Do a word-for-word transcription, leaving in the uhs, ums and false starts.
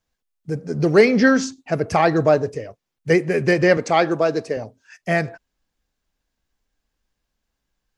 The, the, the Rangers have a tiger by the tail. They, they, they have a tiger by the tail. And